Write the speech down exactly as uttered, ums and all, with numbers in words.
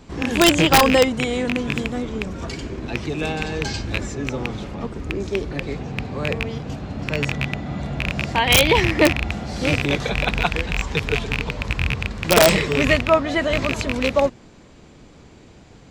Vous pouvez dire, on a eu des, on a eu des dingueries. À quel âge? À seize ans, je crois. Ok. Ok. okay. Ouais. Oui. Vas-y. Pareil. Vous n'êtes pas obligé de répondre si vous voulez pas.